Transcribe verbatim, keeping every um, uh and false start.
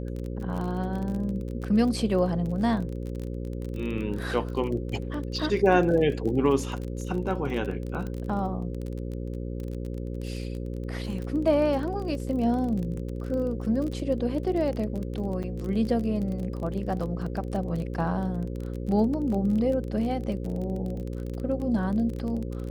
아 금융치료 하는구나. 음 쪼끔 시간을 돈으로 사 산다고 해야 될까? 어. 그래 근데 한국에 있으면 그 금융치료도 해 드려야 되고 또 이 물리적인 거리가 너무 가깝다 보니까 몸은 몸대로 또 해야 되고 그러고 나는 또